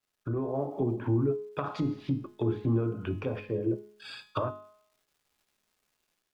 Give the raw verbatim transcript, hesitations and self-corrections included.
Laurent O'Toole participe au synode de Cashel,